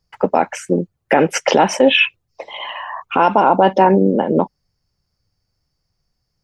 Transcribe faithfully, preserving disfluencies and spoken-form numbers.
gewachsen, ganz klassisch. Habe aber dann noch